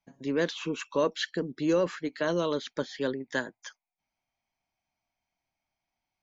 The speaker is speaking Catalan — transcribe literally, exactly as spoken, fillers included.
Diversos cops campió africà de l'especialitat.